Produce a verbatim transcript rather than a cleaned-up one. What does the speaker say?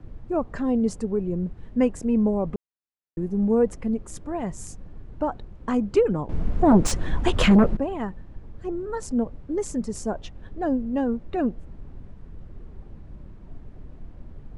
Your kindness to William makes me more obliged to you than words can express. But I do not want, I cannot bear. I must not listen to such. No, no, don't